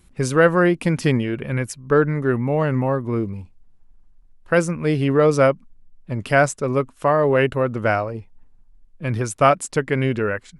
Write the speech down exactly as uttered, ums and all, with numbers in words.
His reverie continued, and its burden grew more and more gloomy. Presently he rose up and cast a look far away toward the valley, and his thoughts took a new direction.